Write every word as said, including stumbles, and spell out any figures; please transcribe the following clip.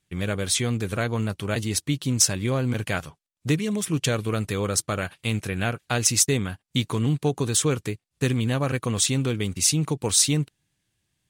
primera versión de Dragon Naturally Speaking salió al mercado. Debíamos luchar durante horas para entrenar al sistema, y con un poco de suerte, terminaba reconociendo el veinticinco por ciento